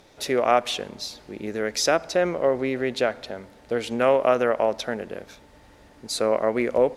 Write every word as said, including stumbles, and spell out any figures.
two options. We either accept him or we reject him. There's no other alternative. And so are we open